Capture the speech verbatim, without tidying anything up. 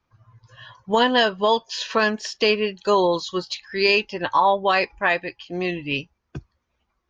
One of Volksfront's stated goals was to create an all-white private community.